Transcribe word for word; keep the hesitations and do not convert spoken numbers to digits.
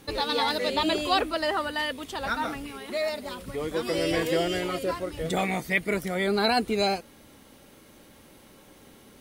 Estaban lavando, pues dame el cuerpo, le dejo la bucha a la Carmen. De verdad. Yo oigo que me mencionen, no sé por qué. Yo no sé, pero se oye una gran cantidad.